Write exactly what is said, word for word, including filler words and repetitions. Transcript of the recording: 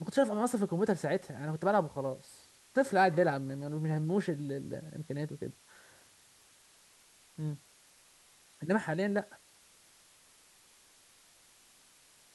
ما كنتش افهم اصلا في الكمبيوتر ساعتها، انا كنت بلعب وخلاص، طفل قاعد بيلعب، ما ما يهموش ال- ال- الامكانيات وكده. مم. انما حاليا لا.